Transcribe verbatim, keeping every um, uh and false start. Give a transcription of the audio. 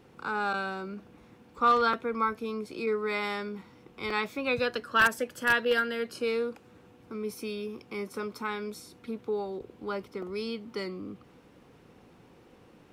um, Koala leopard markings, ear rim, and I think I got the classic tabby on there too. Let me see. And sometimes people like to read, then